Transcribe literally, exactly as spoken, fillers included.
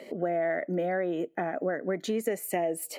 where Mary, uh, where, where Jesus says